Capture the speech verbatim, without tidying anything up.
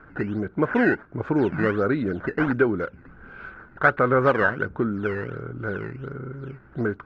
كلمة مفروض مفروض نظريا في أي دولة قطع نظر على كل